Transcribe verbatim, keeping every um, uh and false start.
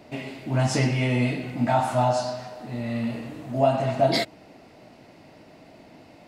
una serie de gafas, eh, guantes y tal.